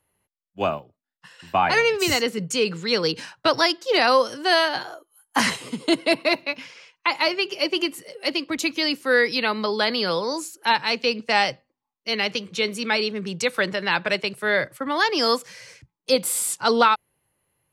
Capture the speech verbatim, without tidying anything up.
Whoa. Violence. I don't even mean that as a dig, really. But like, you know, the I, I think I think it's I think particularly for, you know, millennials, uh, I think that, and I think Gen Z might even be different than that, but I think for for millennials, it's a lot